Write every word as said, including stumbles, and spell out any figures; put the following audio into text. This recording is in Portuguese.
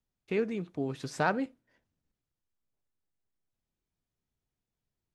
cheio de imposto, sabe?